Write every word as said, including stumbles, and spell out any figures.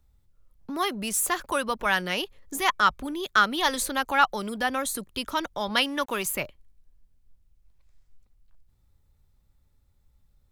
মই বিশ্বাস কৰিব পৰা নাই যে আপুনি আমি আলোচনা কৰা অনুদানৰ চুক্তিখন অমান্য কৰিছে।